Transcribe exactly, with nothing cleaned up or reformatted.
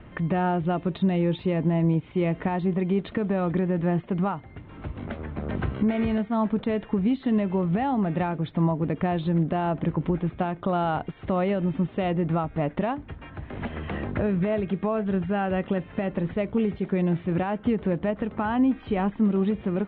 Da započne još jedna emisija Kaži Dragička Beograda dvesta dva. Meni je na samom početku više nego veoma drago što mogu da kažem da preko puta stakla stoje, odnosno sede dva Petra. Veliki pozdrav za, dakle, Petra Sekulića koji nam se vratio, tu je Petar Panić, ja sam Ružica Vrh